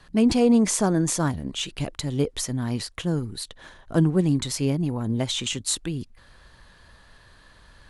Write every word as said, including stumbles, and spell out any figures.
Maintaining sullen silence, she kept her lips and eyes closed, unwilling to see anyone lest she should speak.